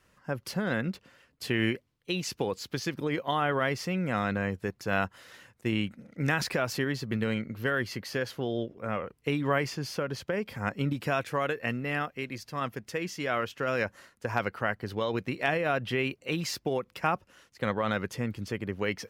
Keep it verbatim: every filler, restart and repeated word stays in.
have turned to esports, specifically iRacing. I know that uh, the NASCAR series have been doing very successful uh, e-races, so to speak. Uh, IndyCar tried it, and now it is time for T C R Australia to have a crack as well with the A R G Esport Cup. It's going to run over ten consecutive weeks